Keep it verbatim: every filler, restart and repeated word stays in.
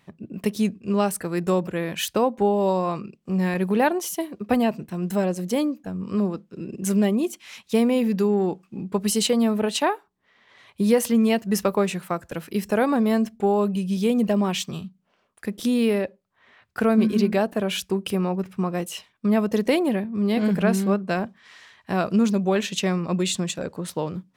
Такие ласковые, добрые. Что по, м, регулярности? Понятно, там два раза в день, там, ну вот, м, зубная нить. Я имею в виду, м, по посещениям врача, если нет беспокоящих факторов. И второй момент по гигиене домашней. Какие, кроме Мгм. ирригатора, штуки могут помогать? У меня вот ретейнеры, мне как раз Мгм. вот, да, э, нужно больше, чем обычному человеку условно.